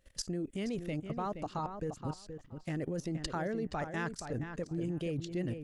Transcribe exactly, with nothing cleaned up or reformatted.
knew anything about the hop business, and it was entirely by accident that we engaged in it.